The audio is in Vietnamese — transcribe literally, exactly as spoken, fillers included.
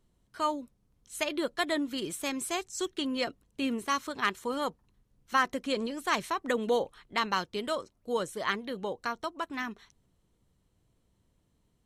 khâu sẽ được các đơn vị xem xét rút kinh nghiệm, tìm ra phương án phối hợp và thực hiện những giải pháp đồng bộ đảm bảo tiến độ của dự án đường bộ cao tốc Bắc Nam.